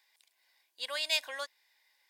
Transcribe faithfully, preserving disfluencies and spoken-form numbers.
이로 인해 근로